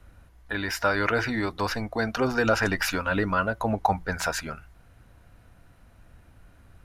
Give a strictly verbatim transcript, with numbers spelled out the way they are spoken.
El estadio recibió dos encuentros de la selección alemana como compensación.